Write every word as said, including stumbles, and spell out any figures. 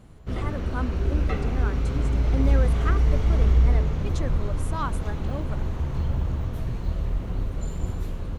We had a plum pudding for dinner on Tuesday, and there was half the pudding and a pitcher full of sauce left over.